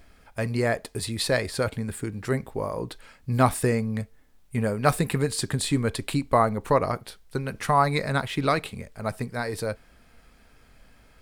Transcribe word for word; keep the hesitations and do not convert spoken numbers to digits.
And yet, as you say, certainly in the food and drink world, nothing, you know, nothing convinces the consumer to keep buying a product than trying it and actually liking it. And I think that is a